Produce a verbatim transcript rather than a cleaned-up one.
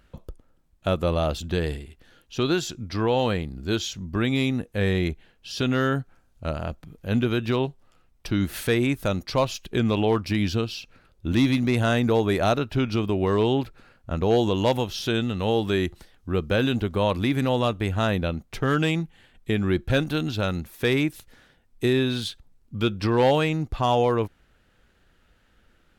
at the last day. So this drawing, this bringing a sinner, uh, individual, to faith and trust in the Lord Jesus, leaving behind all the attitudes of the world and all the love of sin and all the rebellion to God, leaving all that behind and turning in repentance and faith, is the drawing power of